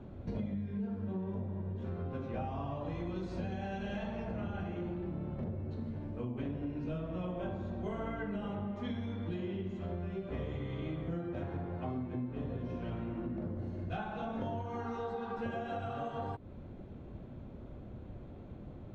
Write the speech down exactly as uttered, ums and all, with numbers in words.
Beautiful, the jolly was sad and crying. The winds of the west were not too pleased, so they gave her back on condition that the mortals would tell.